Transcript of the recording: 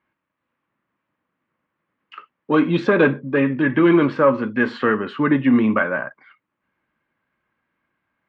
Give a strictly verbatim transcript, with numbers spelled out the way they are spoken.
Well, you said a, they, they're doing themselves a disservice. What did you mean by that?